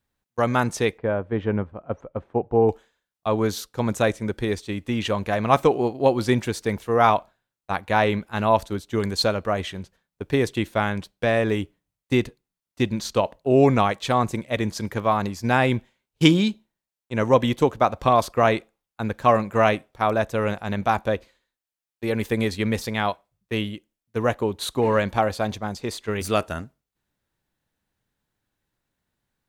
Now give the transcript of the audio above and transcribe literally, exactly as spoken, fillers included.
romantic uh, vision of, of, of football. I was commentating the P S G Dijon game, and I thought what was interesting throughout that game and afterwards during the celebrations, the P S G fans barely did, didn't stop all night chanting Edinson Cavani's name. He, you know, Robbie, you talk about the past great and the current great, Paoletta and, and Mbappe. The only thing is you're missing out the the record scorer in Paris Saint-Germain's history. Zlatan.